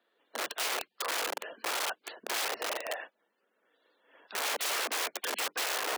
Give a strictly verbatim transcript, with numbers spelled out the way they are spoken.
that I could not be there. I turned back to Japan